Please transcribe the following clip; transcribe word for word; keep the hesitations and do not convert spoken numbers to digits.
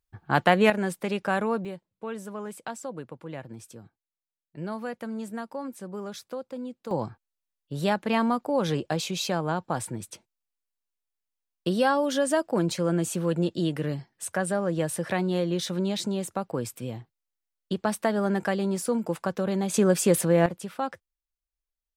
А таверна старика Робби пользовалась особой популярностью. Но в этом незнакомце было что-то не то. Я прямо кожей ощущала опасность. «Я уже закончила на сегодня игры», — сказала я, сохраняя лишь внешнее спокойствие. И поставила на колени сумку, в которой носила все свои артефакты,